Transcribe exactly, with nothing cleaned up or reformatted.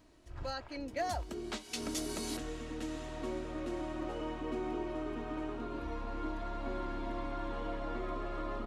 fucking go.